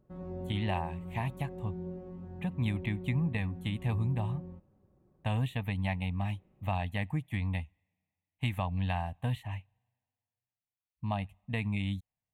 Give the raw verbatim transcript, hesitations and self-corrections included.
chỉ là khá chắc thôi. Rất nhiều triệu chứng đều chỉ theo hướng đó. Tớ sẽ về nhà ngày mai và giải quyết chuyện này. Hy vọng là tớ sai. Mike đề nghị